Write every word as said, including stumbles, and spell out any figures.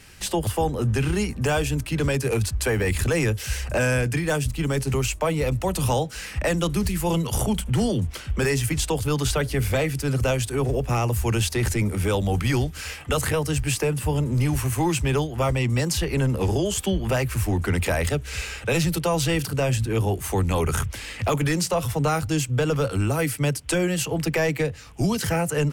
tocht van drieduizend kilometer, twee weken geleden, uh, drieduizend kilometer door Spanje en Portugal. En dat doet hij voor een goed doel. Met deze fietstocht wil de stadje vijfentwintigduizend euro ophalen voor de stichting Velmobiel. Dat geld is bestemd voor een nieuw vervoersmiddel waarmee mensen in een rolstoel wijkvervoer kunnen krijgen. Daar is in totaal zeventigduizend euro voor nodig. Elke dinsdag vandaag dus bellen we live met Teunis om te kijken hoe het gaat en